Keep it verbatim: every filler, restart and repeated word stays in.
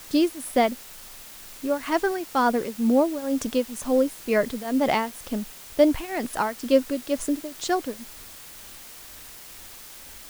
Jesus said, "Your heavenly Father is more willing to give his Holy Spirit to them that ask him than parents are to give good gifts unto their children."